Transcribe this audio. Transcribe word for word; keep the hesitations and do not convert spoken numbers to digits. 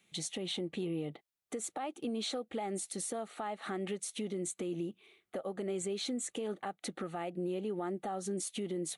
registration period. Despite initial plans to serve five hundred students daily, the organization scaled up to provide nearly one thousand students